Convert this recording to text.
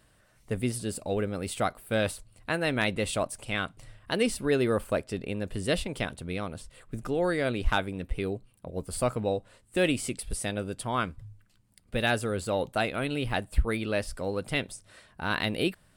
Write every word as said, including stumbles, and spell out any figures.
The visitors ultimately struck first, and they made their shots count. And this really reflected in the possession count, to be honest, with Glory only having the pill, or the soccer ball, thirty-six percent of the time. But as a result, they only had three less goal attempts, uh, and equal